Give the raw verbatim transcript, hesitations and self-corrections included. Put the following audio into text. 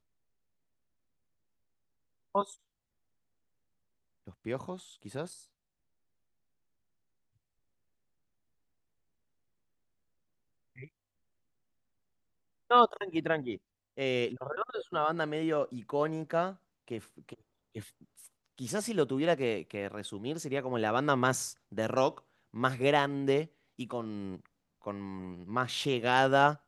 Os- Los piojos, quizás. No, tranqui, tranqui. Eh, Los Redondos es una banda medio icónica que, f- que- que f- quizás si lo tuviera que, que resumir sería como la banda más de rock, más grande y con, con más llegada